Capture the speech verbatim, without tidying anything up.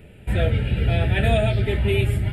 So um, I know I'll have a good piece.